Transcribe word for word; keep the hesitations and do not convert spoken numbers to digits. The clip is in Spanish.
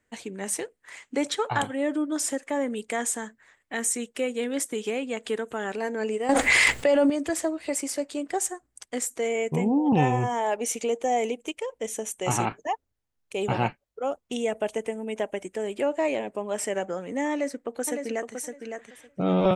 gimnasio. De hecho, Ah, abrieron uno cerca de mi casa, así que ya investigué, ya quiero pagar la anualidad. Pero mientras hago ejercicio aquí en casa, este, tengo uh, una bicicleta elíptica, de esas de ajá, cintura, que Iván me ajá. compró, y aparte tengo mi tapetito de yoga, ya me pongo a hacer abdominales, un poco a hacer pilates. Ah,